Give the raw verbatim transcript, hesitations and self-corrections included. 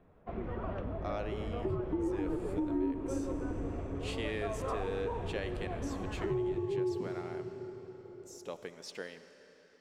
Artie Ziff in the mix. Cheers to Jake Innes for tuning in just when I'm stopping the stream.